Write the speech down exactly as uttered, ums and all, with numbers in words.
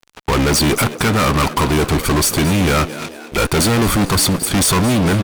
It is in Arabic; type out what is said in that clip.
والذي أكد أن القضية الفلسطينية لا تزال في, في صميم